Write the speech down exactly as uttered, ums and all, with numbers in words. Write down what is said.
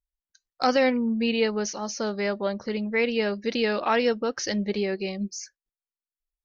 Other media was also available, including radio, video, audiobooks, and video games.